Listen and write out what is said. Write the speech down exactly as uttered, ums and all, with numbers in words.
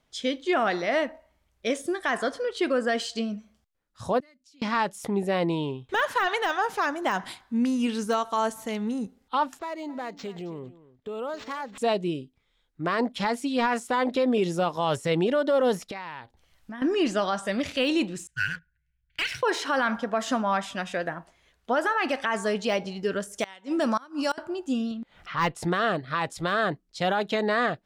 چه جالب. اسم غذاتون رو چی گذاشتین؟ خودت چی حدس میزنی؟ من فهمیدم من فهمیدم میرزا قاسمی. آفرین بچه جون، درست حدس زدی. من کسی هستم که میرزا قاسمی رو درست کرد. من میرزا قاسمی خیلی دوست دارم. خوشحالم که با شما آشنا شدم. بازم اگه غذای جدیدی درست کردیم به ما هم یاد میدین؟ حتما حتما، چرا که نه.